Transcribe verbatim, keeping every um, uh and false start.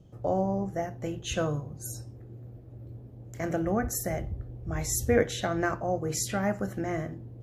all that they chose. And the Lord said, My spirit shall not always strive with man,